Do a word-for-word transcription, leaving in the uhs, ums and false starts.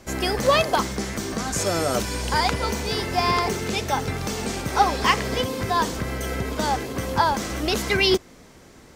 Steel blind box. Awesome. I hope we get pickup. Oh, actually the the uh mystery